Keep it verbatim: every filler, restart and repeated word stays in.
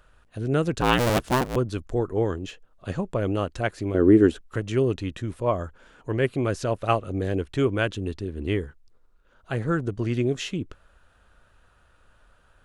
At another time, while at Fort Woods of Port Orange, I hope I am not taxing my reader's credulity too far, or making myself out a man of too imaginative an ear, I heard the bleating of sheep.